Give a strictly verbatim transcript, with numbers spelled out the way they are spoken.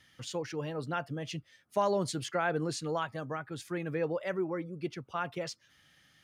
social handles, not to mention follow and subscribe and listen to Locked On Broncos free and available everywhere you get your podcasts.